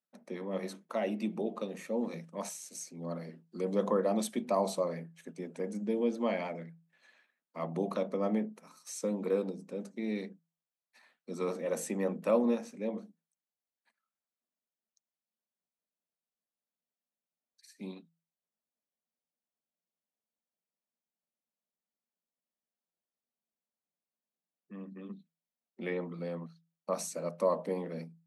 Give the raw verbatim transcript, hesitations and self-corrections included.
Teve uma vez que eu caí de boca no chão, velho. Nossa senhora, velho. Lembro de acordar no hospital só, velho. Acho que eu tinha até dei uma desmaiada, velho. A boca pela met- sangrando, de tanto que era cimentão, né? Você lembra? Sim. Uhum. Lembro, lembro. Nossa, era top, hein, velho?